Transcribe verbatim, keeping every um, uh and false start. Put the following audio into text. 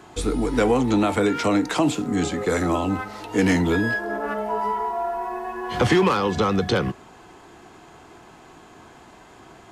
There wasn't enough electronic concert music going on in England. A few miles down the Thames.